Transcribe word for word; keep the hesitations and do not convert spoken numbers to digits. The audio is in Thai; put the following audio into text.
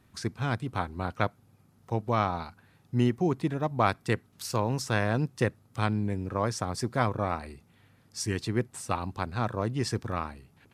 สิบห้าที่ผ่านมาครับพบว่ามีผู้ที่ได้รับบาดเจ็บ สองแสนเจ็ดพันหนึ่งร้อยสามสิบเก้า รายเสียชีวิต สามพันห้าร้อยยี่สิบ ราย